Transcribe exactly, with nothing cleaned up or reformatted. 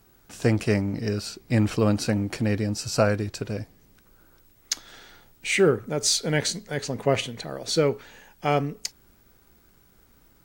thinking is influencing Canadian society today? Sure. That's an ex- excellent question, Taro. So um,